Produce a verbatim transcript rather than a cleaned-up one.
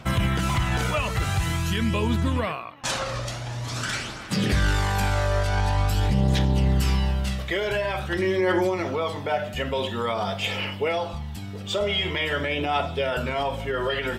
Welcome to Jimbo's Garage. Good afternoon, everyone, and welcome back to Jimbo's Garage. Well, some of you may or may not uh, know, if you're a regular